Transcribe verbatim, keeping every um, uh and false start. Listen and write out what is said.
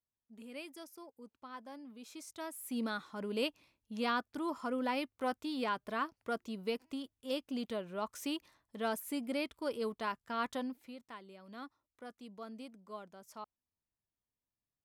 धेरैजसो उत्पादन विशिष्ट सीमाहरूले यात्रुहरूलाई प्रति यात्रा, प्रति व्यक्ति एक लिटर रक्सी र सिगरेटको एउटा कार्टन फिर्ता ल्याउन प्रतिबन्धित गर्दछ।